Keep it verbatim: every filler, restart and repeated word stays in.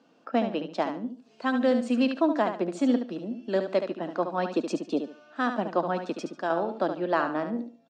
แขวงเวียงจันทน์ทางเดินชีวิตของการเป็นศิลปินเริ่มแต่ปีหนึ่งพันเก้าร้อยเจ็ดสิบเจ็ด ถึงห้าพันเก้าร้อยเจ็ดสิบเก้าตอนอยู่ลาวนั้น